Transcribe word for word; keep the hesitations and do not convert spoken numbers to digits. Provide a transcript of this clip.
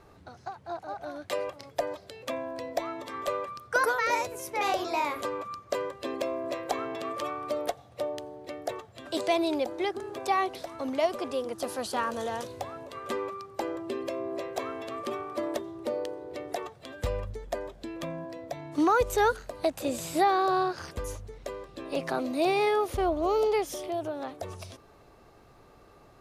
Kom buiten spelen. Ik ben in de pluktuin om leuke dingen te verzamelen. Mooi toch? Het is zacht. Ik kan heel veel honden schilderen.